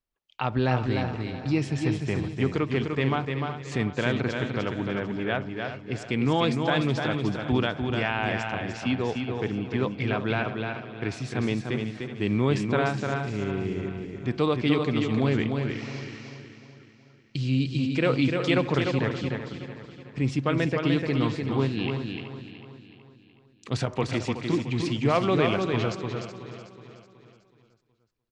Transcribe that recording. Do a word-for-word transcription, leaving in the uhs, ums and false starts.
hablar de, y ese es el tema. Yo creo que el tema central respecto a la vulnerabilidad es que no está en nuestra cultura ya establecido o permitido el hablar precisamente de nuestras, eh, de todo aquello que nos mueve. Y, y creo, y quiero corregir aquí, principalmente aquello que nos duele. O sea, porque si, tú, si yo hablo de las cosas